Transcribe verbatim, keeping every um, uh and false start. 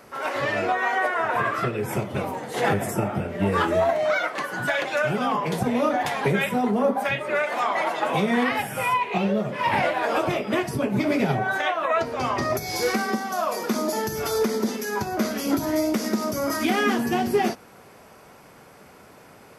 Uh, chili something. It's something. Yeah, yeah. I know. It's a look. It's a look. It's a look. Okay, next one. Here we go. Yes, that's it.